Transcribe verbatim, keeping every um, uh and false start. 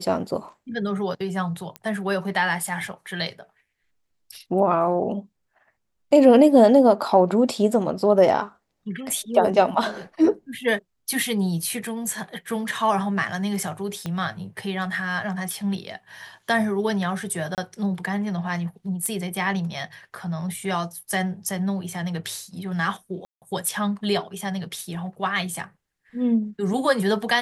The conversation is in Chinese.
象做？基本都是我对象做，但是我也会打打下手之类的。哇哦，那种那个那个烤猪蹄怎么做的呀？你猪蹄我就讲讲吗？是就是就是你去中餐中超，然后买了那个小猪蹄嘛，你可以让它让它清理。但是如果你要是觉得弄不干净的话，你你自己在家里面可能需要再再弄一下那个皮，就拿火火枪燎一下那个皮，然后刮一下。嗯，如果你觉得不干